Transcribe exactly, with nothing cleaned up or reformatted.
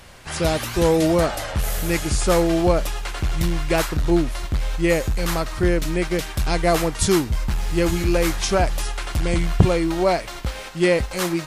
So I throw up, nigga, so what? You got the booth. Yeah, in my crib, nigga, I got one too. Yeah, we lay tracks. Man, you play whack. Yeah, and we